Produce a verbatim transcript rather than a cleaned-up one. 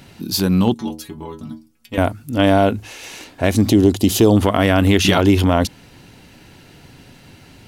zijn noodlot geworden. Hè? Ja, nou ja, hij heeft natuurlijk die film voor Ayaan Hirsi ja. Ali gemaakt.